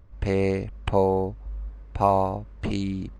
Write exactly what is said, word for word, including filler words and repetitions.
پ پ پا پی